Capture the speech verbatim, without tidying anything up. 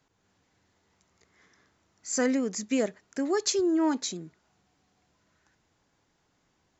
салют сбер ты очень очень